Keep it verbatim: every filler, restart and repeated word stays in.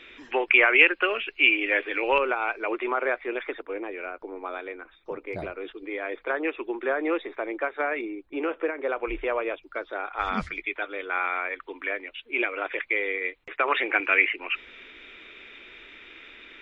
boquiabiertos y desde luego la, la última reacción es que se ponen a llorar como magdalenas, porque claro. claro, es un día extraño, su cumpleaños, y están en casa y, y no esperan que la policía vaya a su casa a felicitarle la, el cumpleaños, y la verdad es que estamos encantadísimos.